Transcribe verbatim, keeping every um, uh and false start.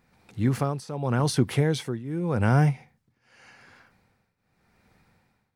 You found someone else who cares for you, and I...